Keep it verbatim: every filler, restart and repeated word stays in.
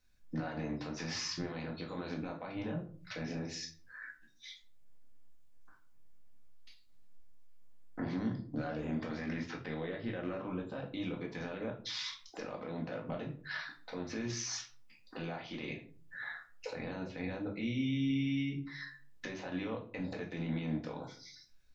Dale, entonces me imagino que conoces la página. Entonces, ujú, dale, entonces listo. Te voy a girar la ruleta y lo que te salga te lo voy a preguntar, ¿vale? Entonces, la giré. Está girando, está girando. Y te salió entretenimiento.